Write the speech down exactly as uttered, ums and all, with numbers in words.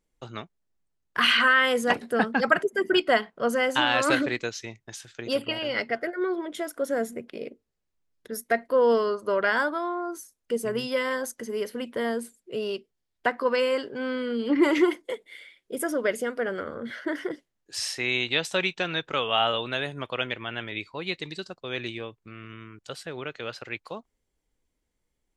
¿no? Ajá, exacto. Y aparte está frita, o sea, eso Ah, no. está frito, sí, está Y frito, es claro. que acá tenemos muchas cosas de que, pues, tacos dorados, Ujú. quesadillas, quesadillas fritas y Taco Bell. mm. Hizo su versión, pero no. Sí, yo hasta ahorita no he probado. Una vez me acuerdo mi hermana me dijo, oye, te invito a Taco Bell y yo, "Mm, ¿estás segura que va a ser rico?"